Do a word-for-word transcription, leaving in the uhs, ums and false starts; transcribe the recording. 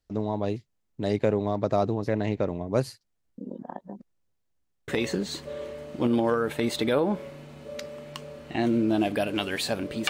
दूंगा भाई। नहीं करूंगा, बता दूं उसे, नहीं करूंगा बस। Faces. One more face to go. And then I've got another seven piece.